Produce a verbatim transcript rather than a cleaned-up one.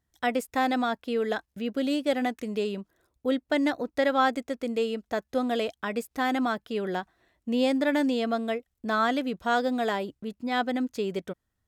അടിസ്ഥാനമാക്കിയുള്ള വിപുലീകരണത്തിന്റെയും ഉൽപ്പന്ന ഉത്തരവാദിത്തത്തിന്റെയും തത്വങ്ങളെ അടിസ്ഥാനമാക്കിയുള്ള നിയന്ത്രണ നിയമങ്ങൾ നാല് വിഭാഗങ്ങളായി വിജ്ഞാപനം ചെയ്തിട്ടുണ്ട്.